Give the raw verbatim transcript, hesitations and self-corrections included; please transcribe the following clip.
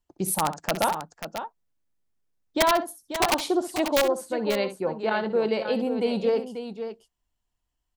bir saat kadar. Ya, ya aşırı sıcak olmasına gerek yok. Yani böyle elin değecek,